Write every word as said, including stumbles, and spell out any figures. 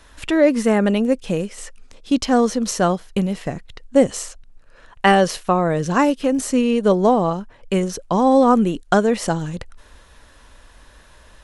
After examining the case, he tells himself, in effect, this: "As far as I can see, the law is all on the other side."